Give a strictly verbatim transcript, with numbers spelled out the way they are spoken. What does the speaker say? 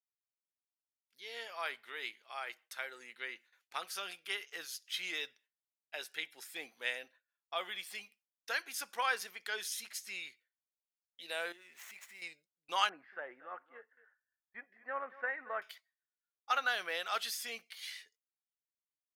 Yeah, I agree. I totally agree. Punk's not going to get as cheered as people think, man. I really think, don't be surprised if it goes sixty, you know, sixty, ninety, say. Like, yeah, you, you know what I'm saying? Like, I don't know, man. I just think